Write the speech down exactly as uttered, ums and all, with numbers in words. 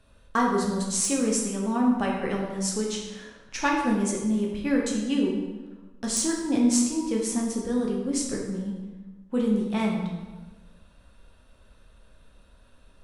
I was most seriously alarmed by her illness, which, trifling as it may appear to you, a certain instinctive sensibility whispered me, would in the end